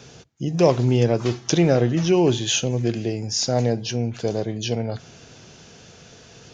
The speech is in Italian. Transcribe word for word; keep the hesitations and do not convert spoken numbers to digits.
I dogmi e la dottrina religiosi sono delle insane aggiunte alla religione naturale.